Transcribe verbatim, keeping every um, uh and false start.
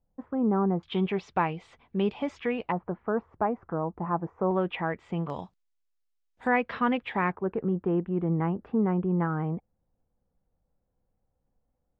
previously known as Ginger Spice, made history as the first Spice Girl to have a solo chart single. Her iconic track Look at Me debuted in nineteen ninety-nine